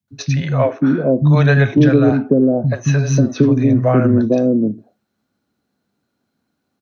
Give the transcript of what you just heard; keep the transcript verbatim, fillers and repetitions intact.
University of Gudal Jalla and citizens for the environment.